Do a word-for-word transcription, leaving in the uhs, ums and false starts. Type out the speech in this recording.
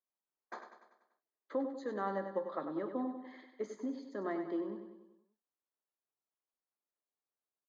Funktionale Programmierung ist nicht so mein Ding.